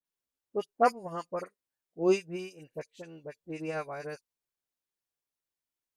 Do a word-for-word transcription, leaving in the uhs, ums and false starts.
तो तब वहाँ पर कोई भी इन्फेक्शन, बैक्टीरिया, वायरस